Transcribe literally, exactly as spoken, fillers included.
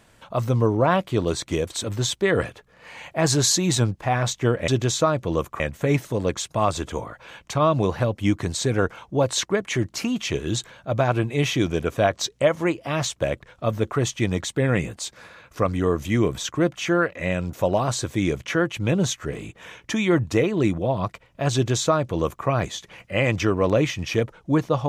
of the miraculous gifts of the Spirit. As a seasoned pastor and a disciple of Christ and faithful expositor, Tom will help you consider what Scripture teaches about an issue that affects every aspect of the Christian experience, from your view of Scripture and philosophy of church ministry to your daily walk as a disciple of Christ and your relationship with the Holy